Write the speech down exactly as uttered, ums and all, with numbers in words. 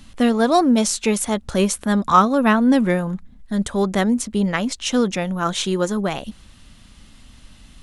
Their little mistress had placed them all around the room and told them to be nice children while she was away.